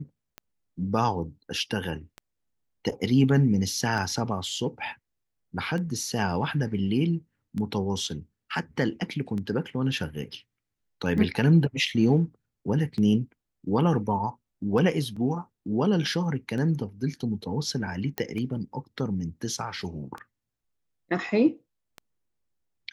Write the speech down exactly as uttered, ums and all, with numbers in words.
بقعد أشتغل تقريبا من الساعة سبعة الصبح لحد الساعة واحدة بالليل متواصل. حتى الأكل كنت باكله وأنا شغال. طيب الكلام ده مش ليوم ولا اتنين ولا أربعة ولا أسبوع ولا الشهر، الكلام ده فضلت متواصل عليه تقريبا أكتر من تسع شهور. أحي.